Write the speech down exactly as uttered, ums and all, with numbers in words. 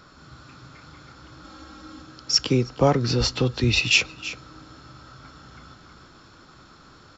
скейт парк за сто тысяч